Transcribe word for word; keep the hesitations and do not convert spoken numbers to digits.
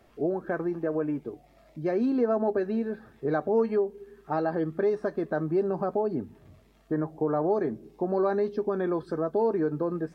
un jardín de abuelitos. Y ahí le vamos a pedir el apoyo a las empresas que también nos apoyen, que nos colaboren, como lo han hecho con el observatorio, en donde